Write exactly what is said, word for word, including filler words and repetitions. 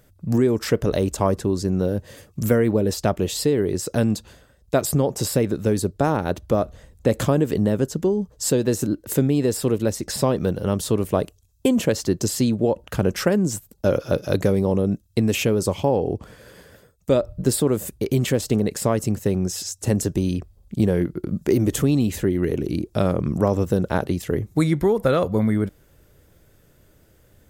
real triple A titles in the very well-established series. And that's not to say that those are bad, but they're kind of inevitable. So there's, for me, there's sort of less excitement, and I'm sort of like interested to see what kind of trends are, are going on in the show as a whole. But the sort of interesting and exciting things tend to be, you know, in between E three, really, um, rather than at E three. Well, you brought that up when we were